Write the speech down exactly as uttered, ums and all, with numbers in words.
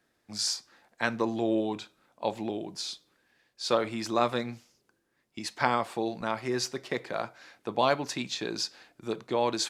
and the Lord of Lords. So he's loving, he's powerful. Now here's the kicker. The Bible teaches that God is